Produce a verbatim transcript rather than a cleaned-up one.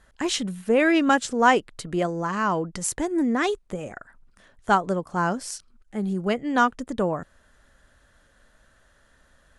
I should very much like to be allowed to spend the night there, thought Little Klaus, and he went and knocked at the door.